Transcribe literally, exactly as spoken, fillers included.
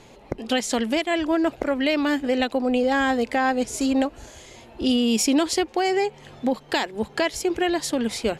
resolver algunos problemas de la comunidad, de cada vecino, y si no se puede, buscar, buscar siempre la solución.